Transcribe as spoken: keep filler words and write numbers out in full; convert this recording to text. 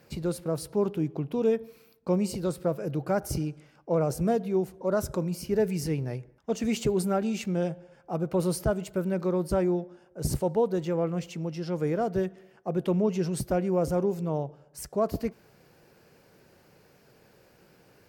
Komisji do Spraw Sportu i Kultury, Komisji do Spraw Edukacji oraz Mediów oraz Komisji Rewizyjnej. Oczywiście uznaliśmy, aby pozostawić pewnego rodzaju swobodę działalności Młodzieżowej Rady, aby to młodzież ustaliła zarówno skład tych